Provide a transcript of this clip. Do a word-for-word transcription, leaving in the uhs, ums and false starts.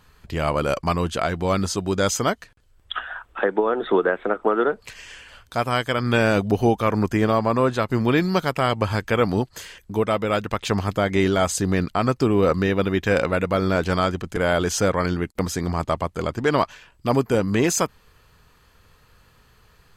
ටියාවල මනෝජ් අයබෝවන් සුබෝදෑසනක්. අයබෝවන් සුබෝදෑසනක් මధుර. කතා කරන්න බොහෝ කරුණු තියෙනවා මනෝජ්. අපි මුලින්ම කතා බහ කරමු ගෝඨාභය රාජපක්ෂ මහතාගේ ඉල්ලාසීමෙන් අනතුරුව මේ වන විට වැඩබලන ජනාධිපතිරයා ලෙස රනිල් වික්‍රමසිංහ මහතා පත් වෙලා තිබෙනවා. නමුත් මේ සත්